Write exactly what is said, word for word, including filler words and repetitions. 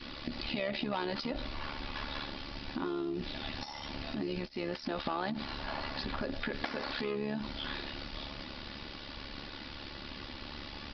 here if you wanted to. Um, and you can see the snow falling. So quick, quick preview.